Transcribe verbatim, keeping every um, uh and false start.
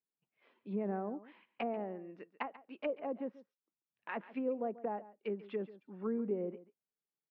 you know? And I, I just, I feel like that is just rooted